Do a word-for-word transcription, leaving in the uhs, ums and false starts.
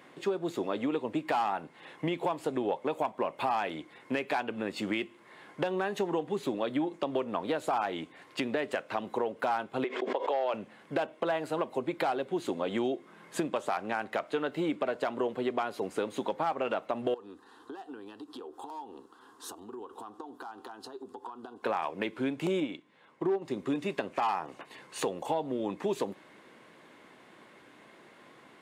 ช่วยผู้สูงอายุและคนพิการมีความสะดวกและความปลอดภัยในการดำเนินชีวิตดังนั้นชมรมผู้สูงอายุตำบลหนองยาไซจึงได้จัดทำโครงการผลิตอุปกรณ์ดัดแปลงสำหรับคนพิการและผู้สูงอายุซึ่งประสานงานกับเจ้าหน้าที่ประจำโรงพยาบาลส่งเสริมสุขภาพระดับตำบลและหน่วยงานที่เกี่ยวข้องสำรวจความต้องการการใช้อุปกรณ์ดังกล่าวในพื้นที่รวมถึงพื้นที่ต่างๆส่งข้อมูลผู้สม